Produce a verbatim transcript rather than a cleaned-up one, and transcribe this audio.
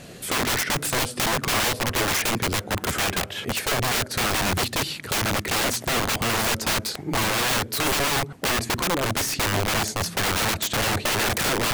zu unterstützen, dass der Nikolaus auch der Geschenke sehr gut gefüllt hat. Ich finde die Aktion sehr wichtig, gerade die Kleinsten haben auch einerseits neue Zuhörer und wir können ein bisschen meistens von der Weihnachtsstimmung hier in den Krankenhaus